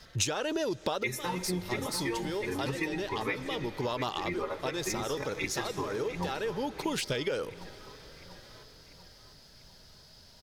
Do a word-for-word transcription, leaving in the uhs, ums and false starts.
જ્યારે મેં ઉત્પાદનમાં એક સુધારો સૂચવ્યો અને તેને અમલમાં મૂકવામાં આવ્યો અને સારો પ્રતિસાદ મળ્યો ત્યારે હું ખુશ થઈ ગયો.